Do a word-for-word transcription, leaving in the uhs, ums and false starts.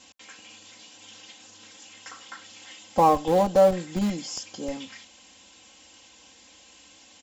Погода в Бийске.